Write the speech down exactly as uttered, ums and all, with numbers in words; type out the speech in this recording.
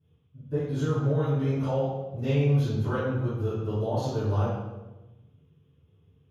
They deserve more than being called names and threatened with the the loss of their life.